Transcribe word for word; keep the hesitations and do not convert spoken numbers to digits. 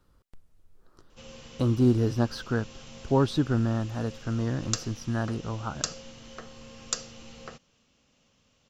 Indeed, his next script, Poor Superman, had its premiere in Cincinnati, Ohio.